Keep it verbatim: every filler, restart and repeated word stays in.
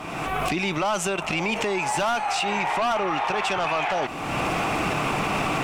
Filip Lazar trimite exact și farul trece în avantaj.